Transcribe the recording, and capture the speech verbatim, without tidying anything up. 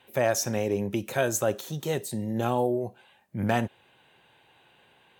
fascinating because like he gets no mental